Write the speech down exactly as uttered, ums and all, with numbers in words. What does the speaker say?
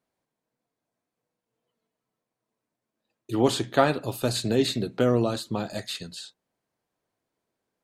It was a kind of fascination that paralyzed my actions.